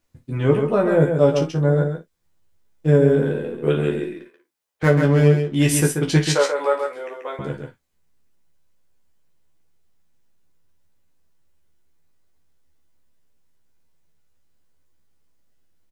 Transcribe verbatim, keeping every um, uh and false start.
dinliyorum da hani daha çok hani e, böyle kendimi iyi hissettirecek şarkılar dinliyorum ben de.